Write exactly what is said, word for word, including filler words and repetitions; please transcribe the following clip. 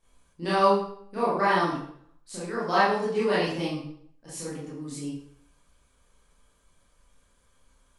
No, you're round, so you're liable to do anything, asserted the Woozy.